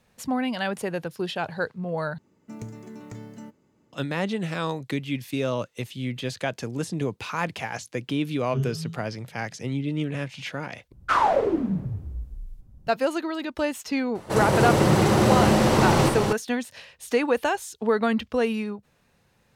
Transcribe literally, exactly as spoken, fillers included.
this morning, and I would say that the flu shot hurt more. Imagine how good you'd feel if you just got to listen to a podcast that gave you all of those surprising facts and you didn't even have to try. That feels like a really good place to wrap it up. Uh, so listeners, stay with us. We're going to play you